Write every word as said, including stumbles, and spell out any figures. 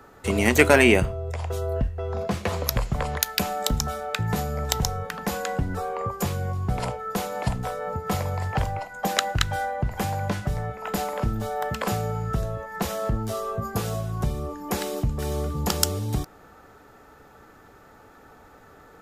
Sini aja kali ya.